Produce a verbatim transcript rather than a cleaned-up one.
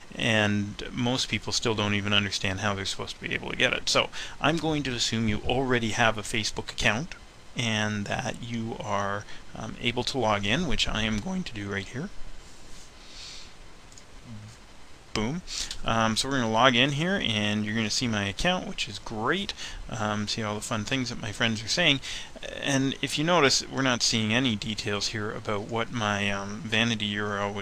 and most people still don't even understand how they're supposed to be able to get it. So I'm going to assume you already have a Facebook account and that you are um, able to log in, which I am going to do right here. Boom. Um, so we're going to log in here, and you're going to see my account, which is great. Um, see all the fun things that my friends are saying. And if you notice, we're not seeing any details here about what my um, vanity U R L would